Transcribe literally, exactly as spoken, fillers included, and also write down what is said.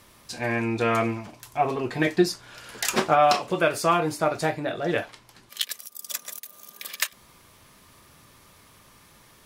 and um, other little connectors. Uh, I'll put that aside and start attacking that later.